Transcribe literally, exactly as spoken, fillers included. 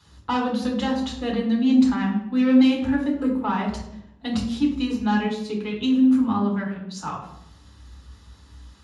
I would suggest that in the meantime we remain perfectly quiet, and to keep these matters secret even from Oliver himself."